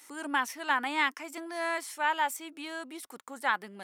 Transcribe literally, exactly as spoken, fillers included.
बोरमा सोलानाय आखाइजोंनो सुआलासै बियो बिस्कुटखौ जादोंमोन।